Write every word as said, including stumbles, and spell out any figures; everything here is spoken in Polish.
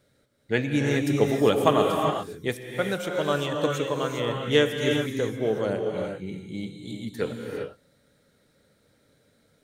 Religijny, tylko w ogóle fanatyk. Jest pewne przekonanie, to przekonanie jest, jest wbite w głowę i, i, i, i tyle.